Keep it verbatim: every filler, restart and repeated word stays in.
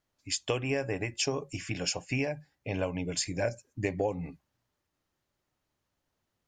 Historia, Derecho y Filosofía en la Universidad de Bonn.